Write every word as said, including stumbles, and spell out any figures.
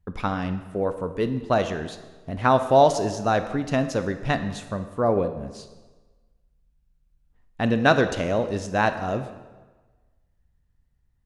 repine for forbidden pleasures, and how false is thy pretense of repentance from frowardness. And another tale is that of